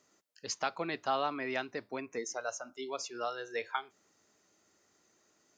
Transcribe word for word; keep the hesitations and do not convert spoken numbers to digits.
Está conectada mediante puentes a las antiguas ciudades de Hankou.